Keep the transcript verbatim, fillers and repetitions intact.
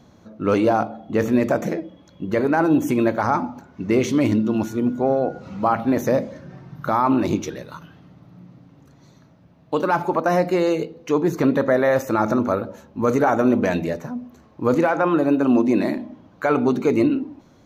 लोहिया जैसे नेता थे। जगदानंद सिंह ने कहा, देश में हिंदू मुस्लिम को बांटने से काम नहीं चलेगा। उधर आपको पता है कि चौबीस घंटे पहले सनातन पर वज़ीर आज़म ने बयान दिया था। वज़ीर आज़म नरेंद्र मोदी ने कल बुध के दिन